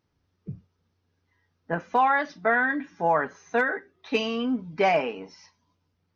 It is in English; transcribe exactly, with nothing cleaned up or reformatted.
The forest burned for thirteen days.